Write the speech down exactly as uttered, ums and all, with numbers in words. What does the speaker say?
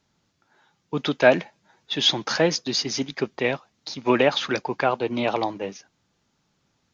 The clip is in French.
Au total, ce sont treize de ces hélicoptères qui volèrent sous la cocarde néerlandaise.